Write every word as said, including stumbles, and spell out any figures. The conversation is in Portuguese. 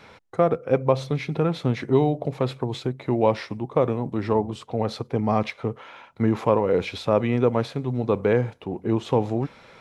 Cara, é bastante interessante. Eu confesso pra você que eu acho do caramba jogos com essa temática meio faroeste, sabe? E ainda mais sendo mundo aberto, eu só vou